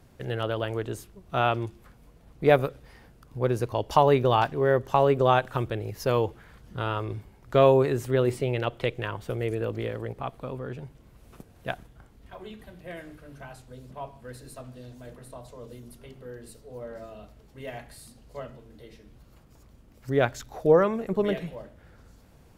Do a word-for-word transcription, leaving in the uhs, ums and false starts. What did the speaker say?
in other languages. Um, we have, what is it called, polyglot. We're a polyglot company. So um, Go is really seeing an uptick now. So maybe there'll be a Ringpop Go version. Yeah. How do you compare and contrast Ringpop versus something like Microsoft's or Layton's papers or uh, React's core implementation? React's Quorum implementation? React Core.